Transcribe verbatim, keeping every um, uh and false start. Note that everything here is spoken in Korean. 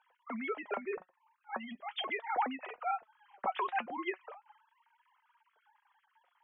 아니, 저게 상황이 될까? 저 잘 모르겠어.